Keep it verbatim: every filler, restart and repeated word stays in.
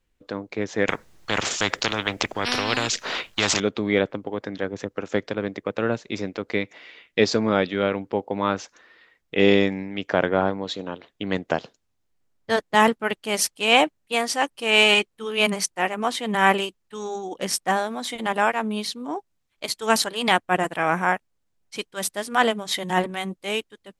tengo que ser perfecto las veinticuatro horas y así lo tuviera tampoco tendría que ser perfecto las veinticuatro horas y siento que eso me va a ayudar un poco más en mi carga emocional y mental. Total, porque es que piensa que tu bienestar emocional y tu estado emocional ahora mismo es tu gasolina para trabajar. Si tú estás mal emocionalmente y tú te